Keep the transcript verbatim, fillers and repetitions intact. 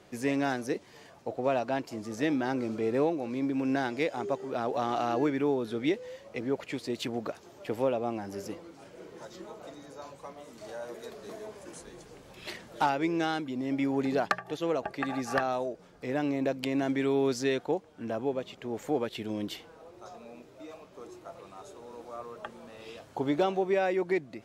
zenganze okubalaga nti nzize mmange mbeerewo ng'omuyimbi munnange ampa awa ebirowoozo bye ebyokukyusa ekibuga kyova olaba nga nzize abiŋŋambye ne mbiwulira tosobola kukiririzaawo era ngenda kgenda mbirowoozeeko ndabe oba kituufu oba kirungi ku bigambo byayogedde